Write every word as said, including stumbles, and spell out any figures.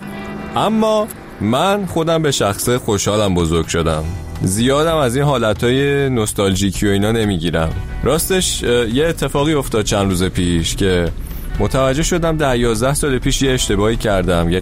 اما من خودم به شخصه خوشحالم بزرگ شدم. زیادم از این حالتهای نوستالژیکی و اینا نمیگیرم. راستش یه اتفاقی افتاد چند روز پیش که متوجه شدم ده یازده سال پیش یه اشتباهی کردم.